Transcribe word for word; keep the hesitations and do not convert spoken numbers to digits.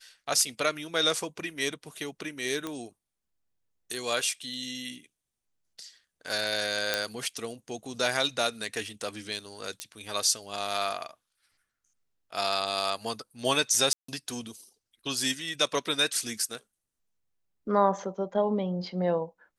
Assim, pra mim o melhor foi o primeiro, porque o primeiro eu acho que é, mostrou um pouco da realidade, né, que a gente tá vivendo, é, tipo, em relação à à mon- monetização de tudo, inclusive da própria Netflix, né? Nossa, totalmente, meu.